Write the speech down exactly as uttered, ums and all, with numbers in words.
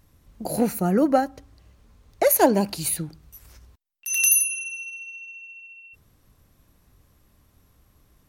Grofalo bat, ez aldakizu.